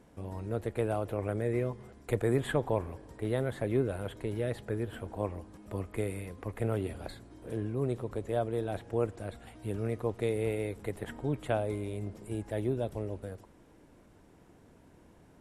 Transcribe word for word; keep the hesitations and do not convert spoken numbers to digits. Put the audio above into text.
No te queda otro remedio que pedir socorro, que ya no es ayuda, es que ya es pedir socorro, porque, porque no llegas. El único que te abre las puertas y el único que, que te escucha y, y te ayuda con lo que...